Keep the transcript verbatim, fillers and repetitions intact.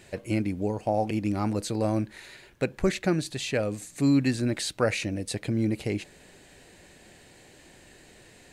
Andy Warhol eating omelets alone. But push comes to shove, food is an expression, it's a communication.